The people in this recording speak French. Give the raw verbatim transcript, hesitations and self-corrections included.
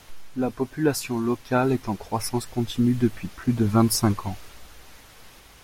La population locale est en croissance continue depuis plus de vingt-cinq ans.